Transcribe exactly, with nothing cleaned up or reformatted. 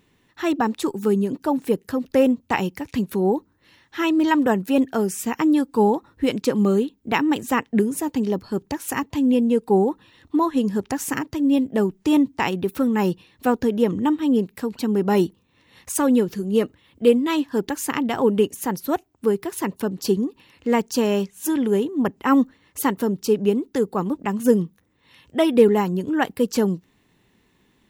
hay bám trụ với những công việc không tên tại các thành phố. hai mươi lăm đoàn viên ở xã Như Cố, huyện Chợ Mới đã mạnh dạn đứng ra thành lập Hợp tác xã Thanh niên Như Cố, mô hình hợp tác xã thanh niên đầu tiên tại địa phương này vào thời điểm năm hai nghìn không trăm mười bảy. Sau nhiều thử nghiệm, đến nay hợp tác xã đã ổn định sản xuất với các sản phẩm chính là chè, dưa lưới, mật ong, sản phẩm chế biến từ quả mướp đắng rừng. Đây đều là những loại cây trồng